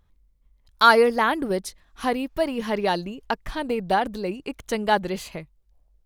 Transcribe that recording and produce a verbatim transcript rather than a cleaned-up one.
Ireland ਵਿੱਚ ਹਰੀ ਭਰੀ ਹਰਿਆਲੀ ਅੱਖਾਂ ਦੇ ਦਰਦ ਲਈ ਇੱਕ ਚੰਗਾ ਦ੍ਰਿਸ਼ ਹੈ।